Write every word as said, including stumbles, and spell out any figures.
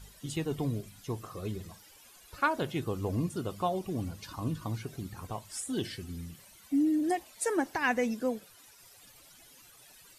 一些的动物就可以了。它的这个笼子的高度呢，常常是可以达到四十厘米。嗯，那这么大的一个